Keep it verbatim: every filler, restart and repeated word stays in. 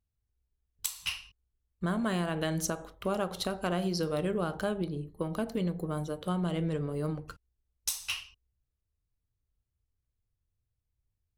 Maama yaraganisa kutwara kukyakara ah'izooba ry'orwakabiri kwonka twine kubanza twamara emirimo y'omuka.